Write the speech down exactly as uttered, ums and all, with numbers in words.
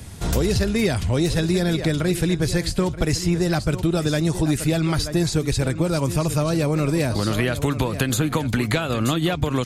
Hoy es el día, hoy es el día en el que el rey Felipe sexto preside la apertura del año judicial más tenso que se recuerda. Gonzalo Zavalla, buenos días. Buenos días, Pulpo. Tenso y complicado, no ya por los